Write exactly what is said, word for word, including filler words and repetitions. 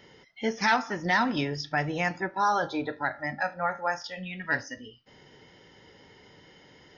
His house is now used by the Anthropology Department of Northwestern University.